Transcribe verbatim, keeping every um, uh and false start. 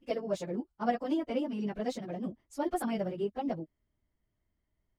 ಕೆಲವು ವರ್ಷಗಳು ಅವರ ಕೊನೆಯ ತೆರೆಯ ಮೇಲಿನ ಪ್ರದರ್ಶನಗಳನ್ನು ಸ್ವಲ್ಪ ಸಮಯದವರೆಗೆ ಕಂಡವು.